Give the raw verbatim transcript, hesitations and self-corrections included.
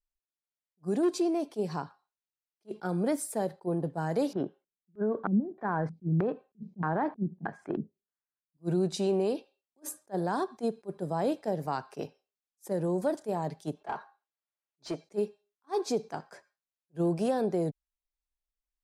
गुरु जी ने कहा कि अमृतसर कुंड बारे ही गुरु अमरदास जी ने इशारा किया सी। गुरु जी ने उस तालाब दी पुटवाई करवा के सरोवर तैयार किया जिथे अज तक रोगियां दे